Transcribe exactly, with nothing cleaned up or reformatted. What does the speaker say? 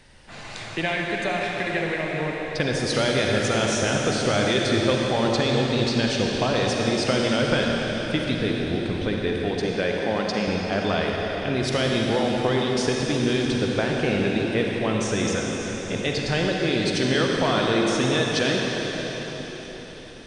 You know, good to, good to get a win on the board. Tennis Australia has asked South Australia to help quarantine all the international players for the Australian Open. fifty people will complete their fourteen day quarantine in Adelaide, and the Australian Grand Prix looks set to be moved to the back end of the F one season. In entertainment news, Jamiroquai lead singer Jake